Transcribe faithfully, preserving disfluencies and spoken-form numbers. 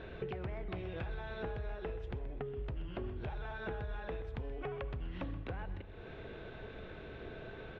Get ready. La la la la, let's go. La la la la, let's go. Drop it.